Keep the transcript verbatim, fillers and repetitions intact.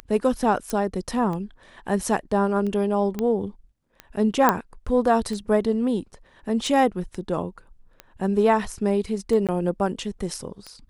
They got outside the town and sat down under an old wall, and Jack pulled out his bread and meat and shared with the dog, and the ass made his dinner on a bunch of thistles.